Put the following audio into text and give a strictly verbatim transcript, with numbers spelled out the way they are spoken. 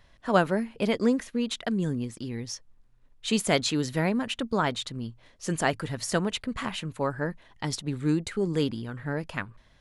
However, it at length reached Amelia's ears. She said she was very much obliged to me, since I could have so much compassion for her as to be rude to a lady on her account.